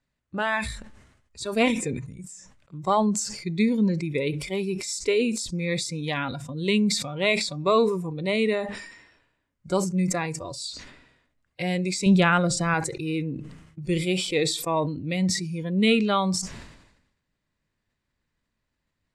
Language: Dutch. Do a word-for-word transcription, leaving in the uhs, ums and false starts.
Maar zo werkte het niet. Want gedurende die week kreeg ik steeds meer signalen van links, van rechts, van boven, van beneden, dat het nu tijd was. En die signalen zaten in berichtjes van mensen hier in Nederland